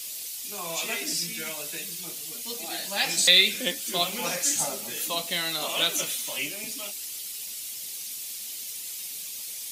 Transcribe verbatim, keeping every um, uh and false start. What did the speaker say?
No, that's in general, I think. Look at the glasses. Hey, fuck, fuck Aaron up. That's a fight.